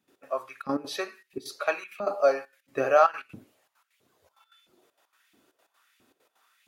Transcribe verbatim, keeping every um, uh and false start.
of the council is Khalifa al-Dhahrani.